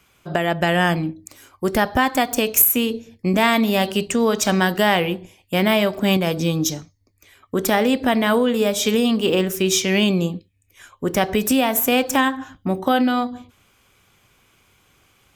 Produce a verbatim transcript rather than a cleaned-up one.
barabarani. Utapata teksi ndani ya kituo cha magari yanayokwenda Jinja. Utalipa nauli ya shilingi elfu ishirini. Utapitia Seta, Mukono